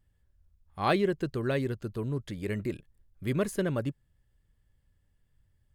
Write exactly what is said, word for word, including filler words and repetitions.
ஆயிரத்து தொள்ளாயிரத்து தொண்ணூற்று இரண்டில் விமர்சன மதிப்பீட்டு